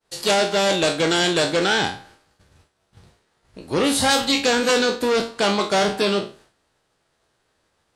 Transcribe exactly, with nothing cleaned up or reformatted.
ਤਾਂ ਲੱਗਣਾ ਲੱਗਣਾ। ਗੁਰੂ ਸਾਹਿਬ ਜੀ ਕਹਿੰਦੇ ਨੇ ਤੂੰ ਇੱਕ ਕੰਮ ਕਰ, ਤੈਨੂੰ